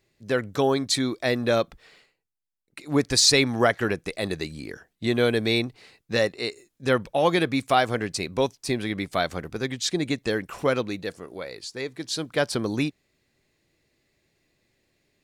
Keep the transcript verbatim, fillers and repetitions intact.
they're going to end up with the same record at the end of the year. You know what I mean? That it, they're all going to be five hundred teams. Both teams are going to be five hundred, but they're just going to get there incredibly different ways. They've got some got some elite